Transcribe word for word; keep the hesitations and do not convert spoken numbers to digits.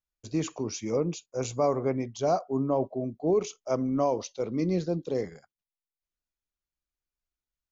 discussions es va organitzar un nou concurs amb nous terminis d'entrega.